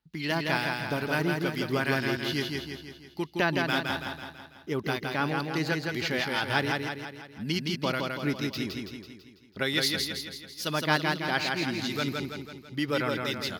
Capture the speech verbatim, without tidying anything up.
पीडाका दरबारी कविद्वारा लेखिएको कुट्टा निमाता एउटा कामोत्तेजक विषय आधारित नीतिपरक कृति थियो र यसले समकालीन काश्मीरी जीवनको विवरण दिन्छ।